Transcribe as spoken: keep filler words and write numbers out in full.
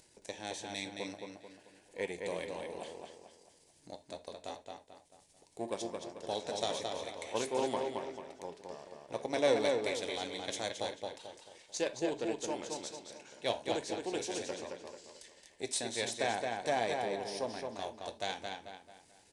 tehdään se niin kuin editoimalla. Mutta tota, kuka se poltetaan sitä oikein? Oliko oma? No kun me löydettiin sellainen, minkä sai polttaa. Se huutelit somessa? Joo, joo. Tuliko se sitä? Itse asiassa tää ei tullut somen kautta tää.